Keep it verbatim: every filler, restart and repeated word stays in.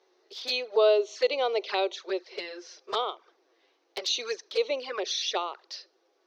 he was sitting on the couch with his mom, and she was giving him a shot